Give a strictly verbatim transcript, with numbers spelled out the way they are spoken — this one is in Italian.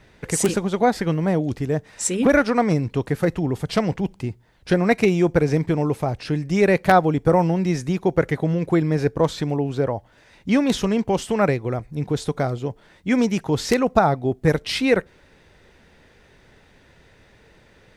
Perché sì. questa cosa qua secondo me è utile. Sì. Quel ragionamento che fai tu lo facciamo tutti. Cioè non è che io per esempio non lo faccio, il dire cavoli però non disdico perché comunque il mese prossimo lo userò. Io mi sono imposto una regola in questo caso. Io mi dico se lo pago per circa